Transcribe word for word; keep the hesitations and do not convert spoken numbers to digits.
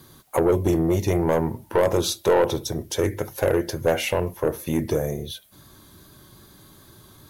I will be meeting my brother's daughter to take the ferry to Vashon for a few days.